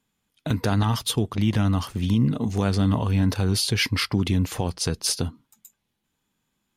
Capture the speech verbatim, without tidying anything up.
Danach zog Lida nach Wien, wo er seine orientalistischen Studien fortsetzte.